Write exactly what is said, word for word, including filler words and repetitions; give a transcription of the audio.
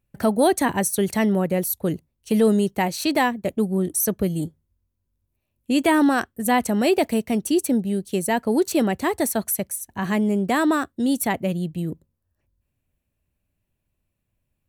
Kagota a Sultan Model School, kilomita shida da ɗigo sifili. Yi dama za ta mai da kai kan titin biyu ke za ka wuce Matata Sussex a hannun dama mita ɗari biyu.